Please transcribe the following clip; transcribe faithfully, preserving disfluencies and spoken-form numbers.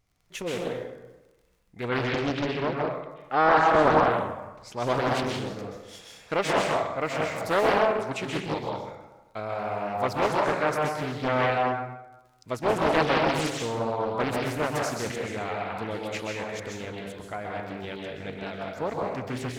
человек. Говоришь, что не его? А, слова. Слова. Хорошо, хорошо. В целом звучит неплохо. А, возможно, как раз таки я... Возможно, я боюсь, что боюсь признаться себе, что я одинокий человек, что мне не успокаивает и нет иногда комфортно. Ты, ты,